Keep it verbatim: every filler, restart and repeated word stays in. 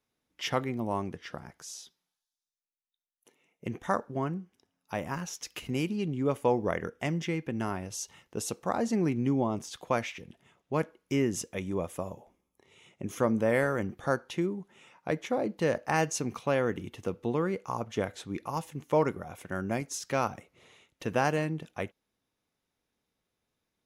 chugging along the tracks. In part one, I asked Canadian U F O writer M J Banias the surprisingly nuanced question, what is a U F O? And from there, in part two, I tried to add some clarity to the blurry objects we often photograph in our night sky. To that end, I